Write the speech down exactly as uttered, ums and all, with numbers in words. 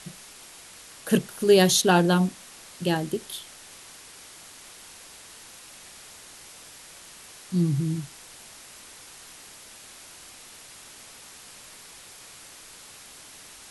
kırklı yaşlardan geldik. Hı hı.